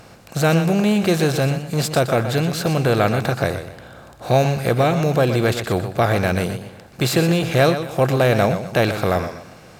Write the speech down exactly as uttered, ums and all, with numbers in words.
जानबुंनि गेजेरजों इंस्टाकार्टजों सोमोन्दो लानो थाखाय हम एबा मबाइल डिभाइसखौ बाहायनानै बिसोरनि हेल्प हटलाइनआव डायल खालाम।